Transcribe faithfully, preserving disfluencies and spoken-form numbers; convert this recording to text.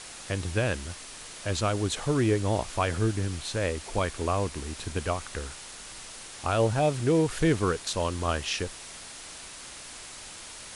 And then, as I was hurrying off, I heard him say quite loudly to the doctor, "I'll have no favorites on my ship."